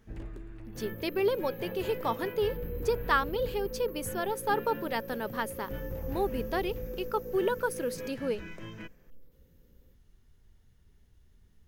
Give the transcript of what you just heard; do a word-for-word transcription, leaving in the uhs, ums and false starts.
ଯେତେବେଳେ ମୋତେ କେହି କହନ୍ତି ଯେ ତାମିଲ ହେଉଛି ବିଶ୍ୱର ସର୍ବପୁରାତନ ଭାଷା, ମୋ ଭିତରେ ଏକ ପୁଲକ ସୃଷ୍ଟି ହୁଏ।